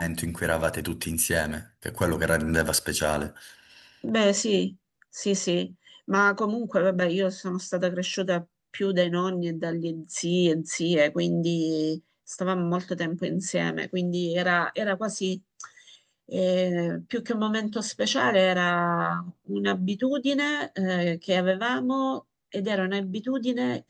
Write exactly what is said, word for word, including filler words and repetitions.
momento in cui eravate tutti insieme, che è quello che rendeva speciale. Beh, sì, sì, sì, ma comunque, vabbè, io sono stata cresciuta più dai nonni e dagli zii e zie, quindi stavamo molto tempo insieme, quindi era, era quasi, eh, più che un momento speciale, era un'abitudine, eh, che avevamo ed era un'abitudine